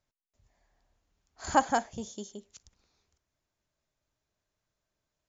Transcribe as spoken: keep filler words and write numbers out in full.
ха ха хи хи